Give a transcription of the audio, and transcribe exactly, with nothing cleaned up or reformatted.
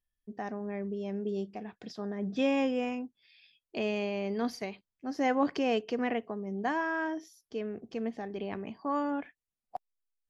rentar un Airbnb y que las personas lleguen. Eh, no sé, no sé, vos qué, qué me recomendás, qué, qué me saldría mejor.